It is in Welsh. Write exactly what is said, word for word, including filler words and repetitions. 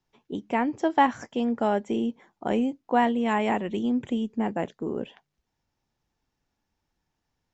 I gant o fechgyn godi o'u gwelyau ar yr un pryd, meddai'r gŵr.